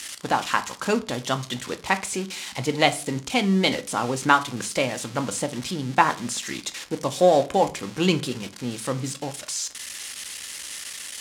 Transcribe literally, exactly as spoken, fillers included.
Without hat or coat, I jumped into a taxi, and in less than ten minutes I was mounting the stairs of number seventeen Batten Street, with the hall porter blinking at me from his office.